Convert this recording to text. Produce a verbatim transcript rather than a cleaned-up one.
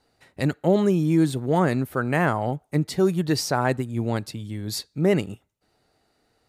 and only use one for now until you decide that you want to use many.